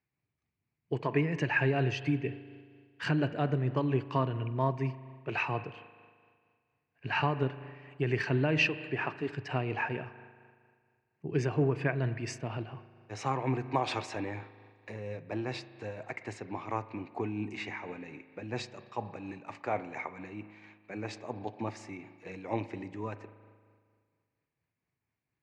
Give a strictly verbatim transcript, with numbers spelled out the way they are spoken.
وطبيعة الحياة الجديدة خلت آدم يضل يقارن الماضي بالحاضر، الحاضر يلي خلاه يشك بحقيقة هاي الحياة وإذا هو فعلا بيستاهلها. صار عمري اثنعش سنة، بلشت أكتسب مهارات من كل إشي حوالي، بلشت أتقبل الأفكار اللي حوالي، بلشت أضبط نفسي، العنف اللي جواتي